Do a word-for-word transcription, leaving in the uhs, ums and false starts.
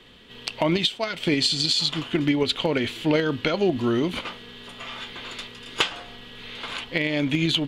On these flat faces, this is going to be what's called a flare bevel groove. And these will